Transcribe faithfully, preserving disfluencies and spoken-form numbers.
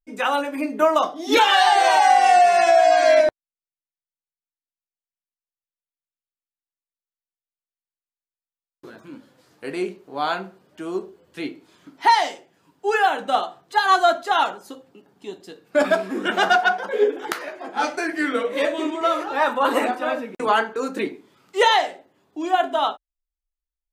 জ্বালানিবিহীন door lock. Ready? One, two, three. Hey, we are the চার হাজার চার। কি হচ্ছে? আপনার কি হলো? এ বলবো না? হ্যাঁ বলেন। One, two, three. Yeah, we are the